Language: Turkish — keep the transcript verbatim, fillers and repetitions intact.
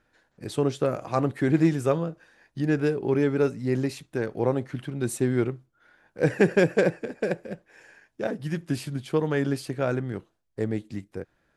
E, sonuçta hanım köylü değiliz ama yine de oraya biraz yerleşip de oranın kültürünü de seviyorum. Ya gidip de şimdi Çorum'a yerleşecek halim yok emeklilikte.